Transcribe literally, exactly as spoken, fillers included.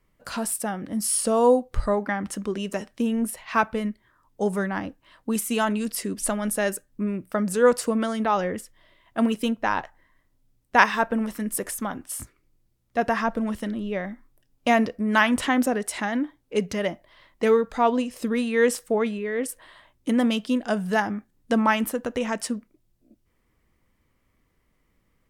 accustomed and so programmed to believe that things happen overnight. We see on YouTube, someone says mm, from zero to a million dollars. And we think that that happened within six months, that that happened within a year. And nine times out of ten, it didn't. There were probably three years, four years in the making of them, the mindset that they had to